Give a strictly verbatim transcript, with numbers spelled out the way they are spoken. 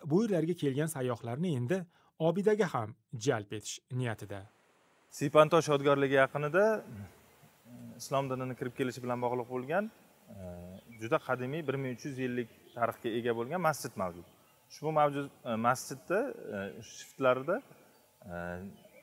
bu yerlarga kelgan sayyohlarni endi obidaga ham jalb etish niyatida. Siypantosh yodgorligi yaqinida islom dinining kirib kelishi bilan bog'liq bo'lgan juda qadimiy bir ming uch yuz yillik tarixga ega bo'lgan masjid mavjud. Ushbu mavjud masjidda shiftlarida